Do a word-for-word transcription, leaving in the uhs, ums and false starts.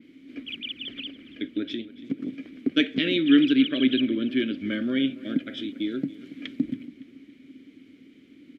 Like glitchy. Like any rooms that he probably didn't go into in his memory aren't actually here.